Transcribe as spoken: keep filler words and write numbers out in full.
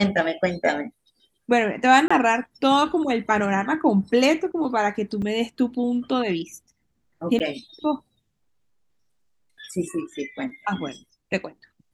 Cuéntame, cuéntame. Bueno, te voy a narrar todo como el panorama completo, como para que tú me des tu punto de vista. Ok. ¿Tienes tiempo? Sí, sí, sí, cuéntame. Ah, bueno, te cuento.